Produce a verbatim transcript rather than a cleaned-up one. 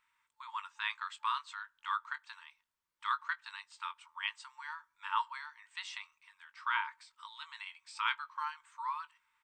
We want to thank our sponsor, Dark Kryptonite. Dark Kryptonite stops ransomware, malware, and phishing in their tracks, eliminating cybercrime, fraud,